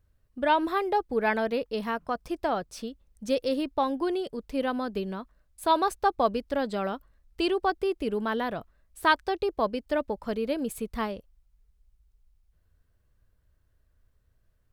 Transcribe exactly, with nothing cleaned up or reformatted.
ବ୍ରହ୍ମାଣ୍ଡ ପୁରାଣରେ ଏହା କଥିତ ଅଛି ଯେ ଏହି ପଙ୍ଗୁନି ଉଥିରମ ଦିନ ସମସ୍ତ ପବିତ୍ର ଜଳ ତିରୁପତି ତିରୁମାଲାର ସାତଟି ପବିତ୍ର ପୋଖରୀରେ ମିଶିଥାଏ ।